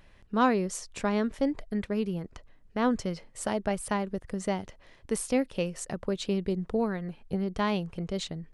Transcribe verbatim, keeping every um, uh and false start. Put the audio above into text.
Marius, triumphant and radiant, mounted side by side with Cosette the staircase up which he had been borne in a dying condition.